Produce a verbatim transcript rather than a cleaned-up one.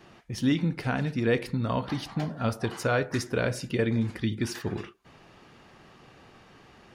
Es liegen keine direkten Nachrichten aus der Zeit des Dreißigjährigen Krieges vor.